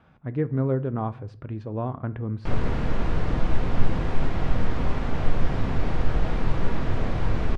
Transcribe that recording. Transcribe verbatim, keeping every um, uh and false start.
I give Millard an office, but he's a law unto himself.